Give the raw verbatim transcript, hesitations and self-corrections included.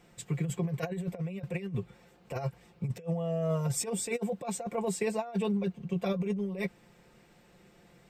porque nos comentários eu também aprendo, tá? Então, uh, se eu sei, eu vou passar para vocês. Ah, John, mas tu tá abrindo um leque